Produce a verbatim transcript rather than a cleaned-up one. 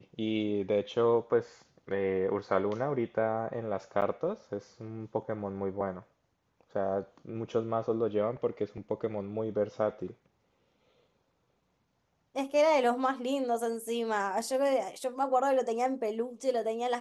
Y de hecho, pues eh, Ursaluna ahorita en las cartas es un Pokémon muy bueno. O sea, muchos mazos lo llevan porque es un Pokémon muy versátil. Es que era de los más lindos encima. Yo, que- yo me acuerdo que lo tenía en peluche, lo tenía en las